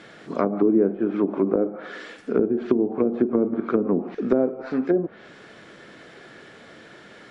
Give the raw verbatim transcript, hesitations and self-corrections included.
Am dorit acest lucru, dar restul populației probabil că nu. Dar suntem